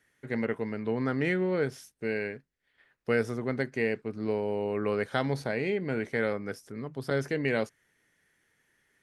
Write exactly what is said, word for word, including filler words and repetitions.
que me recomendó un amigo, este, pues haz de cuenta que pues lo, lo dejamos ahí, me dijeron, este, no, pues sabes que mira,